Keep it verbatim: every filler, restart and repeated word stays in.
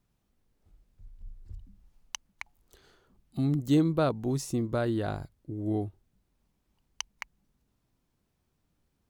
Mjemba busi mbaya uwo.